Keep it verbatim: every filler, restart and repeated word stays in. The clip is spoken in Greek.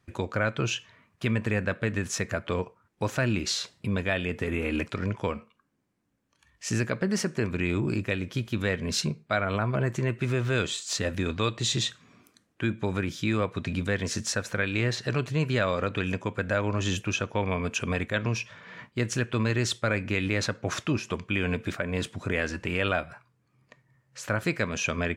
κράτος και με τριάντα πέντε τοις εκατό ο Θαλής, η μεγάλη εταιρεία ηλεκτρονικών. Στις δεκαπέντε Σεπτεμβρίου η γαλλική κυβέρνηση παραλάμβανε την επιβεβαίωση της αδειοδότησης του υποβρυχίου από την κυβέρνηση της Αυστραλίας, ενώ την ίδια ώρα το ελληνικό Πεντάγωνο συζητούσε ακόμα με τους Αμερικανούς για τις λεπτομέρειες της παραγγελίας από αυτούς των πλοίων επιφανείας που χρειάζεται η Ελλάδα. Στραφήκαμε στους Αμερικανούς